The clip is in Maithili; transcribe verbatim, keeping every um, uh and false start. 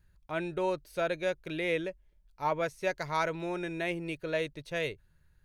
अण्डोत्सर्गक लेल आवश्यक हार्मोन नहि निकलैत छै।